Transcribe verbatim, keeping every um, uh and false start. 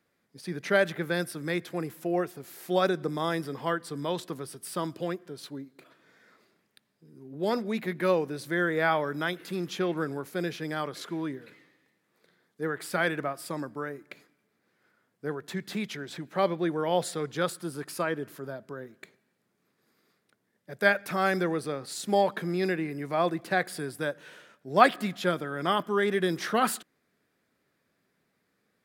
You see, the tragic events of May twenty-fourth have flooded the minds and hearts of most of us at some point this week. One week ago, this very hour, nineteen children were finishing out a school year. They were excited about summer break. There were two teachers who probably were also just as excited for that break. At that time, there was a small community in Uvalde, Texas that liked each other and operated in trust.